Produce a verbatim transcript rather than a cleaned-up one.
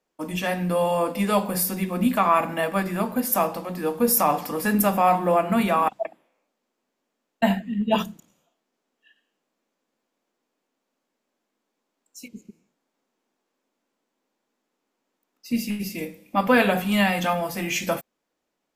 dicendo ti do questo tipo di carne, poi ti do quest'altro, poi ti do quest'altro, senza farlo annoiare. Eh, esatto. Sì, sì. Sì, sì, sì. Ma poi alla fine, diciamo, sei riuscito a